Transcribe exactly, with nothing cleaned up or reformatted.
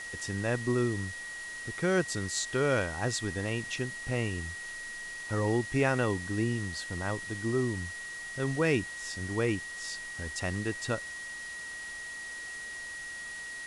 but in their bloom. The curtains stir as with an ancient pain. Her old piano gleams from out the gloom, and waits and waits her tender touch.